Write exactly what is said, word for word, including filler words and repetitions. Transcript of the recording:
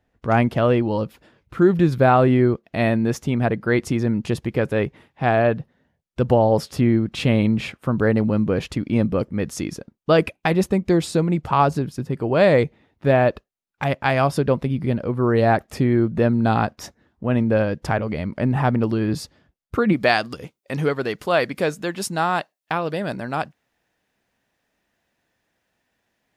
Brian Kelly will have proved his value, and this team had a great season just because they had the balls to change from Brandon Wimbush to Ian Book midseason. Like, I just think there's so many positives to take away that I, I also don't think you can overreact to them not winning the title game and having to lose pretty badly and whoever they play, because they're just not Alabama and they're not